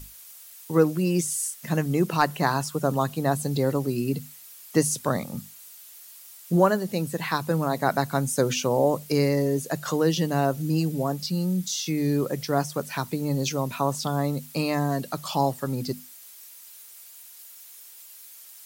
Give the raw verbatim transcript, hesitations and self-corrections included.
release kind of new podcasts with Unlocking Us and Dare to Lead this spring. One of the things that happened when I got back on social is a collision of me wanting to address what's happening in Israel and Palestine and a call for me to